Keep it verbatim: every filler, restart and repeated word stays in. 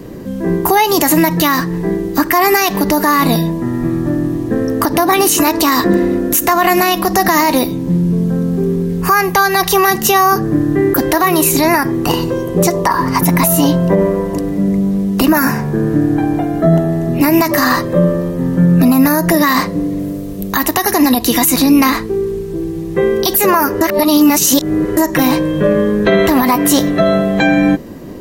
声に出さなきゃわからないことがある。言葉にしなきゃ伝わらないことがある。本当の気持ちを言葉にするのってちょっと恥ずかしい。でもなんだか胸の奥が温かくなる気がするんだ。いつも不倫のし、家族、友達、